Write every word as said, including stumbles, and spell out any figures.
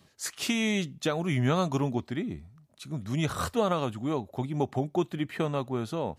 스키장으로 유명한 그런 곳들이 지금 눈이 하도 안 와가지고요. 거기 뭐 봄꽃들이 피어나고 해서